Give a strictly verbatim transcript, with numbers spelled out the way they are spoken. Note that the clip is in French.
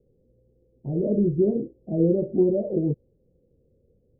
À l'origine, elle recourait au